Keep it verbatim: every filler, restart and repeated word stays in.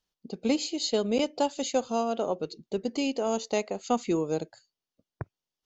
De polysje sil mear tafersjoch hâlde op it te betiid ôfstekken fan fjurwurk.